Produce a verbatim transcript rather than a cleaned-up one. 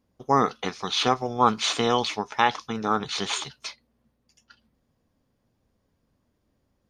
weren't, and for several months sales were practically non-existent.